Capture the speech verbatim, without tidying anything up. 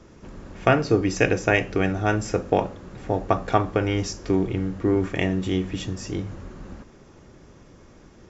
funds will be set aside to enhance support for companies to improve energy efficiency